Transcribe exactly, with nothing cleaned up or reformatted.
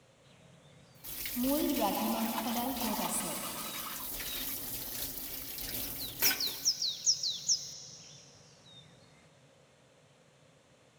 মোৰ দ্ৰাঘিমাংশডাল ক'ত আছে?